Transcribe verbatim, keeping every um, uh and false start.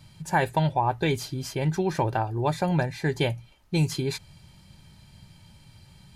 蔡枫华对其咸猪手的罗生门事件令其